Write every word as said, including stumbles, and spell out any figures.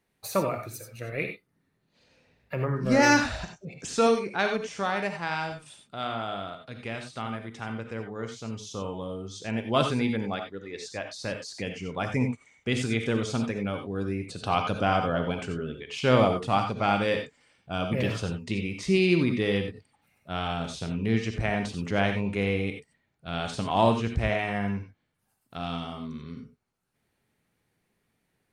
solo episodes, right? I remember. Yeah. So I would try to have uh, a guest on every time, but there were some solos, and it wasn't even like really a set schedule. I think basically if there was something noteworthy to talk about, or I went to a really good show, I would talk about it. Uh, we yeah. did some D D T, we did uh, some New Japan, some Dragon Gate, uh, some All Japan. Um,